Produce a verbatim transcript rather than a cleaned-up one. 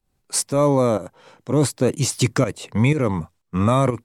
стала просто истекать миром на руки